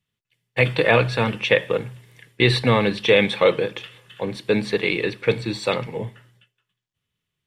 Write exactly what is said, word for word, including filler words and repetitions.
Actor Alexander Chaplin, best known as James Hobert on "Spin City", is Prince's son-in-law.